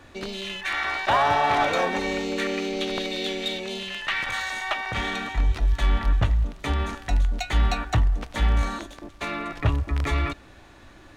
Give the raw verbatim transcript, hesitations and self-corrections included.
Follow me.